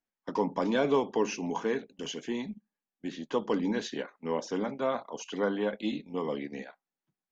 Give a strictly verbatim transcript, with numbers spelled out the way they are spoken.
Acompañado por su mujer, Josephine, visitó Polinesia, Nueva Zelanda, Australia y Nueva Guinea.